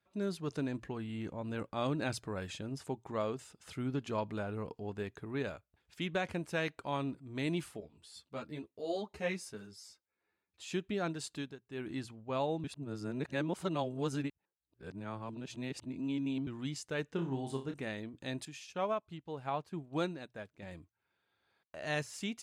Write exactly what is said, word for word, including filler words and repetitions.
Partners with an employee on their own aspirations for growth through the job ladder or their career. Feedback can take on many forms, but in all cases, it should be understood that there is well that now restate the rules of the game and to show our people how to win at that game. As C